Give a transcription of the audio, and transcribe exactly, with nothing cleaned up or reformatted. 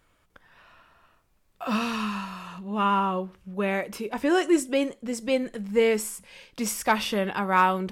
Oh, wow. Where to? I feel like there's been there's been this discussion around